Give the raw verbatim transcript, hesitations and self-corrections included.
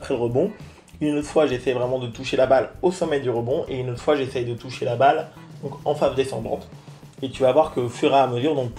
après le rebond. Une autre fois, j'essaie vraiment de toucher la balle au sommet du rebond. Et une autre fois, j'essaie de toucher la balle donc, en phase descendante. Et tu vas voir qu'au fur et à mesure, donc